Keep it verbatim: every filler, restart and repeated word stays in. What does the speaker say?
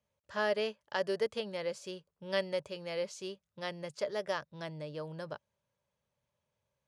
ꯐꯔꯦ ꯑꯗꯨꯗ ꯊꯦꯡꯅꯔꯁꯤ, ꯉꯟꯅ ꯊꯦꯡꯅꯔꯁꯤ, ꯉꯟꯅ ꯆꯠꯂꯒ ꯉꯟꯅ ꯌꯧꯅꯕ꯫